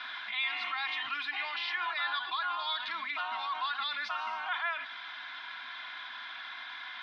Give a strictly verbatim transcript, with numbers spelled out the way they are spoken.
And scratch and losing your shoe and a button or two. He's poor but honest.